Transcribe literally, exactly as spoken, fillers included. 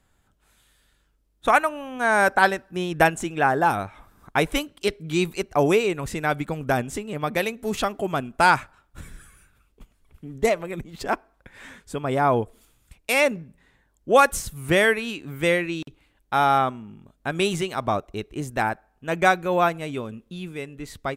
So anong uh, talent ni Dancing Lala? I think it gave it away nung sinabi kong dancing eh. Magaling po siyang kumanta. Hindi, magaling siya sumayaw. And what's very, very um, amazing about it is that nagagawa niya yon even despite